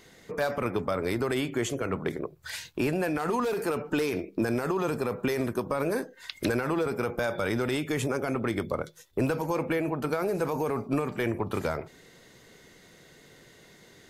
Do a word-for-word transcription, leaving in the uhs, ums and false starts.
Paper இருக்கு பாருங்க, இதோட ஈக்குவேஷன் கண்டுபிடிக்கணும். இந்த நடுவுல இருக்கிற பிளேன், இந்த நடுவுல இருக்கிற பிளேன் இருக்கு பாருங்க, இந்த நடுவுல இருக்கிற பேப்பர், இதோட ஈக்குவேஷன் தான் கண்டுபிடிக்க போறேன். இந்த பக்கம் ஒரு பிளேன் கொடுத்திருக்காங்க, இந்த பக்கம் ஒரு இன்னொரு பிளேன் கொடுத்திருக்காங்க.